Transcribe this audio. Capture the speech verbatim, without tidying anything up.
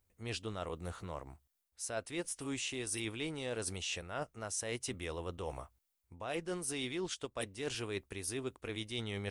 международных норм. Соответствующее заявление размещено на сайте Белого дома. Байден заявил, что поддерживает призывы к проведению